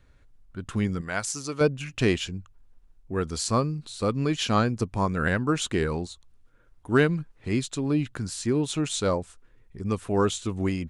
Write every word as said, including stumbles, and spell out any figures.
Between the masses of vegetation, where the sun suddenly shines upon their amber scales, Grim hastily conceals herself in the forest of weed.